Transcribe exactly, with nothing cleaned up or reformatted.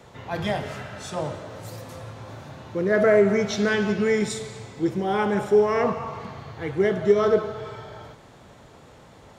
Again, so whenever I reach nine degrees with my arm and forearm, I grab the other